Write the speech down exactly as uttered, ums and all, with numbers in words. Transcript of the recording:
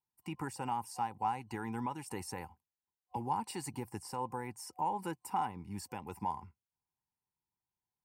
fifty percent off site-wide during their Mother's Day sale. A watch is a gift that celebrates all the time you spent with Mom.